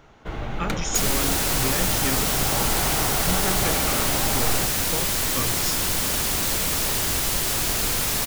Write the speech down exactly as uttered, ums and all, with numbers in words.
Adicione Legend interpretado por Tom Hanks.